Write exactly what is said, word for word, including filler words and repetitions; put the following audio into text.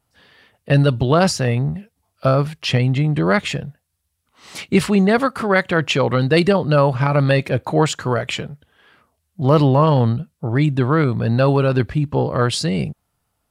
and the blessing of changing direction. If we never correct our children, they don't know how to make a course correction, let alone read the room and know what other people are seeing.